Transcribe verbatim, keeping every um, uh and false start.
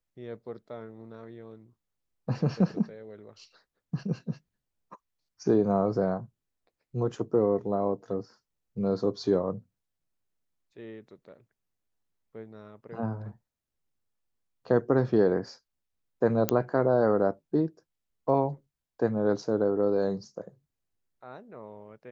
y deportado en un avión que eso te devuelva. Sí, no, o sea, mucho peor la otra, es- no es opción. Sí, total. Pues nada, Ay, pregunta. ¿qué prefieres? ¿Tener la cara de Brad Pitt o tener el cerebro de Einstein? Ah, no,